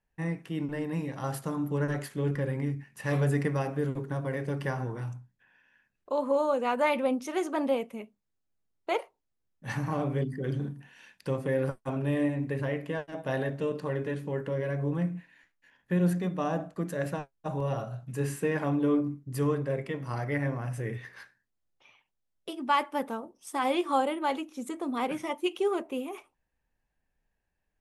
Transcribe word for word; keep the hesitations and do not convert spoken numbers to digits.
है कि नहीं नहीं, आज तो हम पूरा एक्सप्लोर करेंगे, छह बजे के बाद भी रुकना पड़े तो क्या होगा। ओहो, ज्यादा एडवेंचरस बन रहे थे। फिर? हाँ बिल्कुल। तो फिर हमने डिसाइड किया, पहले तो थोड़ी देर फोर्ट वगैरह घूमे। फिर उसके बाद कुछ ऐसा हुआ जिससे हम लोग जो डर के भागे हैं वहां से। एक बात बताओ, सारी हॉरर वाली चीजें तुम्हारे साथ ही क्यों होती है?